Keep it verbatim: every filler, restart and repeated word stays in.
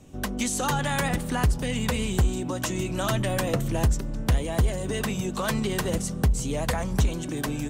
You saw the red flags, baby, but you ignored the red flags. Yeah, yeah, yeah, baby, you can't vex. See, I can't change, baby, you